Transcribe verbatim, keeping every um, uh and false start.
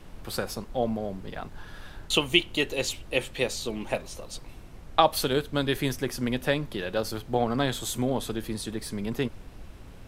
processen om och om igen. Så vilket F P S som helst alltså? Absolut, men det finns liksom inget tänk i det. Alltså, banorna är så små så det finns ju liksom ingenting.